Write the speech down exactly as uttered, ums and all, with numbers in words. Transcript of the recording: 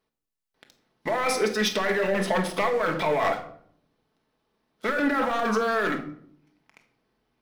Was ist die Steigerung von Frauenpower? Rinderwahnsinn!